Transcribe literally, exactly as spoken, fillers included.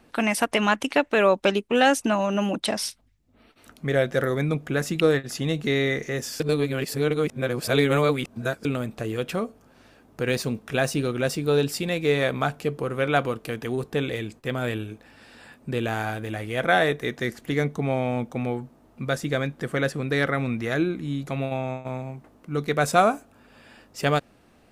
con esa temática, pero películas no, no muchas. Mira, te recomiendo un clásico del cine que es sale del noventa y ocho, pero es un clásico clásico del cine que más que por verla porque te guste el, el tema del, de la, de la guerra, eh, te, te explican cómo, cómo básicamente fue la Segunda Guerra Mundial y cómo lo que pasaba. Se llama